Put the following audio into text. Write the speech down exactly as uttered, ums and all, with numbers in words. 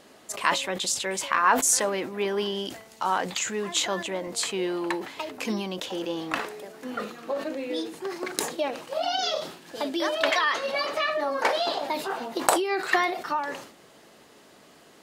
cash registers have, so it really uh, drew children to communicating. Here. A beef got. No, it's your credit card.